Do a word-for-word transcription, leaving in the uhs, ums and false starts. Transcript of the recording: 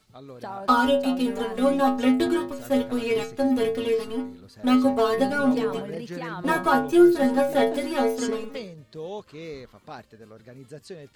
ఆరోగ్య కేంద్రంలో నా బ్లడ్ గ్రూప్ సరిపోయే రక్తం దొరకలేదని నాకు బాధగా ఉంది. నాకు అత్యవసరంగా సర్జరీ అవసరమైంది.